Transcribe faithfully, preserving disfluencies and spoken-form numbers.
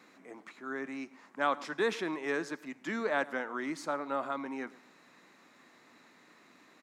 and purity. Now, tradition is, if you do Advent wreaths, I don't know how many of